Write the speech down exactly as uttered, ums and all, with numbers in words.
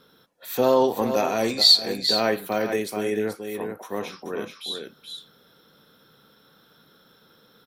fell on the ice and died five days later from crushed ribs.